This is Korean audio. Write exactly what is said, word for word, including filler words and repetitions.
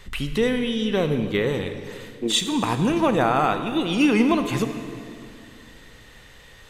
비대위라는 게 지금 맞는 거냐? 이거 이 의문은 계속